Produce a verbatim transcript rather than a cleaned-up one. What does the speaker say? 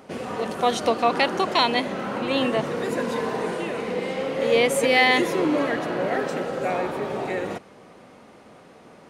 Pode tocar, eu quero tocar, né? Linda. E esse é... Esse é o norte, norte? Tá,